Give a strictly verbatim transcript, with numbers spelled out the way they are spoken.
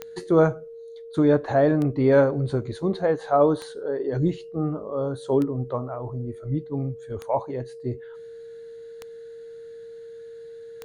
zu erteilen, der unser Gesundheitshaus errichten soll und dann auch in die Vermietung für Fachärzte